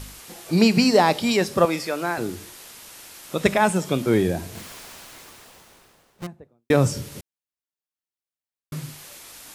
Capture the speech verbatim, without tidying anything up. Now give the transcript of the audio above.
Mi vida aquí es provisional. No te cases con tu vida. Quédate con Dios.